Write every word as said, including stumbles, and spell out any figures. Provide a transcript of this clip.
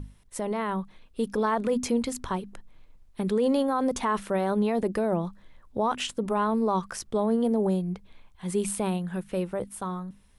So now he gladly tuned his pipe, and leaning on the taffrail near the girl, watched the brown locks blowing in the wind as he sang her favorite song.